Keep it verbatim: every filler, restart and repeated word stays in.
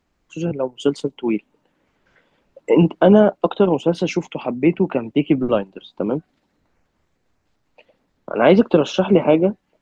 خصوصا لو مسلسل طويل. انت انا اكتر مسلسل شفته حبيته كان بيكي بلايندرز، تمام. انا عايزك ترشح لي حاجه